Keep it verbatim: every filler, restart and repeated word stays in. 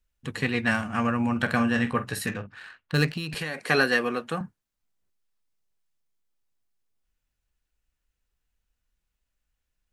তো খেলি না। আমারও মনটা কেমন জানি করতেছিল। তাহলে কি খে- খেলা যায় বলো তো?